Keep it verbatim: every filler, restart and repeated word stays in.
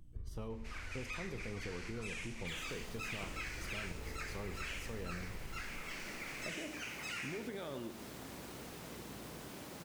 So there's tons of things that we're doing with people in the state, just not scammers. Sorry, sorry, Emma. Okay, moving on.